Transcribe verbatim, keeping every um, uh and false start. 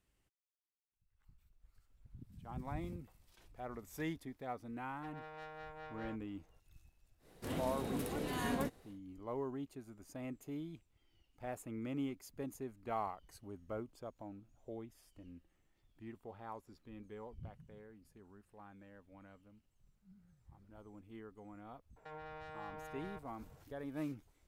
John Lane, Paddle to the Sea, two thousand nine. We're in the far reaches, the lower reaches of the Santee, passing many expensive docks with boats up on hoist and beautiful houses being built back there. You see a roof line there of one of them. Um, another one here going up. Um, Steve, um, got anything